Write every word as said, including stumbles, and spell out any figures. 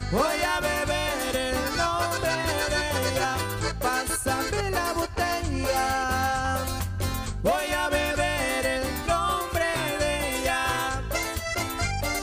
Voy a beber el nombre de ella, pásame la botella. Voy a beber el nombre de ella.